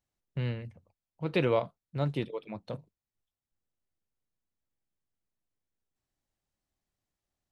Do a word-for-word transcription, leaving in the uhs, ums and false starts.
うん。ホテルは、なんていうとこ泊まったの？